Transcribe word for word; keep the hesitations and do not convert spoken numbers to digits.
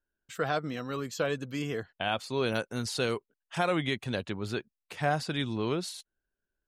for having me. I'm really excited to be here. Absolutely. And so how do we get connected? Was it Cassidy Lewis